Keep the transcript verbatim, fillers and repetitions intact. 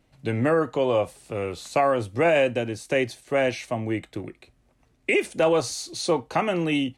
the miracle of uh, Sarah's bread that it stays fresh from week to week. If that was so commonly